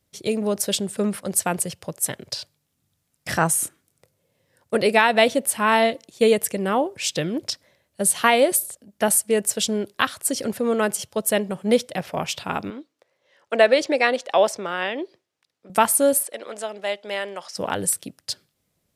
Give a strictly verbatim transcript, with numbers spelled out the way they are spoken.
irgendwo zwischen fünf und zwanzig Prozent. Krass. Und egal, welche Zahl hier jetzt genau stimmt, das heißt, dass wir zwischen achtzig und fünfundneunzig Prozent noch nicht erforscht haben. Und da will ich mir gar nicht ausmalen, was es in unseren Weltmeeren noch so alles gibt.